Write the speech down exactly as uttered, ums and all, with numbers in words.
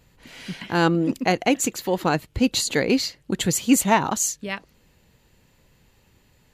um, at eight six four five Peach Street, which was his house. Yeah.